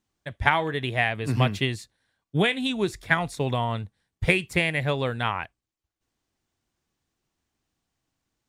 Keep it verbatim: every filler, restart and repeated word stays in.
power did he have as mm-hmm. much as when he was counseled on pay Tannehill or not.